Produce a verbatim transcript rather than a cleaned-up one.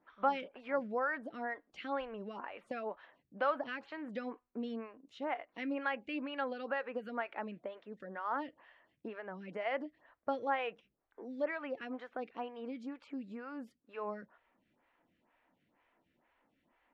but your words aren't telling me why. So those actions don't mean shit. I mean, like, they mean a little bit because I'm like, I mean, thank you for not, even though I did. But, like, literally, I'm just like, I needed you to use your